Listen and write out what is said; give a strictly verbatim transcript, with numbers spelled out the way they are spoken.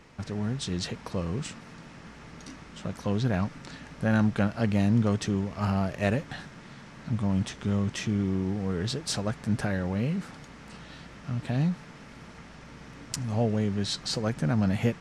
afterwards is hit close. So I close it out. Then I'm going to, again, go to uh, Edit. I'm going to go to, where is it? Select entire wave. Okay. The whole wave is selected. I'm going to hit